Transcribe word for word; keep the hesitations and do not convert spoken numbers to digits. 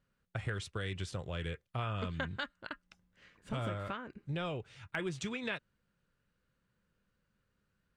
a hairspray. Just don't light it. Um, Sounds uh, like fun. No, I was doing that.